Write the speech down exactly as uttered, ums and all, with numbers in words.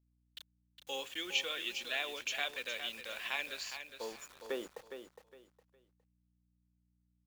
Our future is never trapped in the hands of fate.